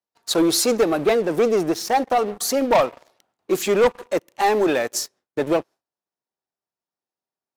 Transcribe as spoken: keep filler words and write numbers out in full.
So you see them again, David is the central symbol. If you look at amulets that were